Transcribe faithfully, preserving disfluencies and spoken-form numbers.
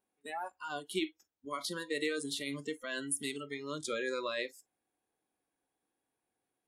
Yeah, uh, keep watching my videos and sharing with your friends. Maybe it'll bring a little joy to their life.